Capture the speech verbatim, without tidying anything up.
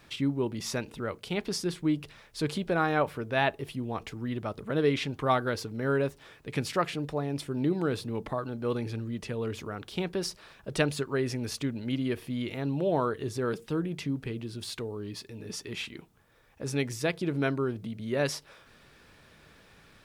will be sent throughout campus this week, so keep an eye out for that if you want to read about the renovation progress of Meredith, the construction plans for numerous new apartment buildings and retailers around campus, attempts at raising the student media fee, and more, as there are thirty-two pages of stories in this issue. As an executive member of D B S,